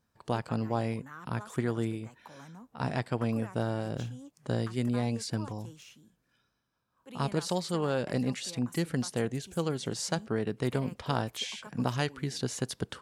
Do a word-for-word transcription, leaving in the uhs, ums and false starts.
black on white, uh, clearly uh, echoing the the yin-yang symbol. Uh, but it's also a, an interesting difference there. These pillars are separated, they don't touch, and the high priestess sits between